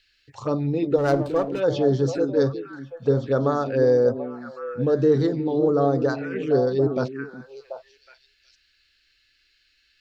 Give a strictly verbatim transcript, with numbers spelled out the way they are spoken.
promener Donald Trump, là. J'essaie de, de vraiment euh, modérer mon langage euh, et parce